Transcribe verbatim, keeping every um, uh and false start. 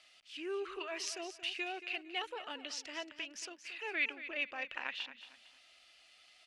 You who are so pure can never understand being so carried away by passion.